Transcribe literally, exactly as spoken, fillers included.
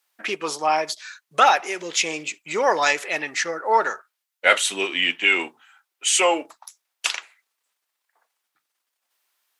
people's lives, but it will change your life, and in short order. Absolutely, you do. So